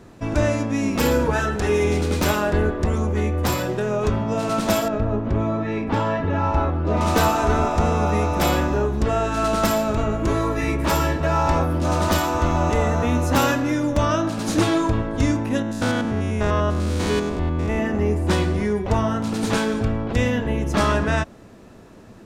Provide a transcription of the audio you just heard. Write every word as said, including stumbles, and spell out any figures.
Baby, you and me got a groovy kind of love. Groovy kind of love. Got a groovy kind of love. Groovy kind of love. Anytime you want to, you can turn me on to anything you want to, anytime.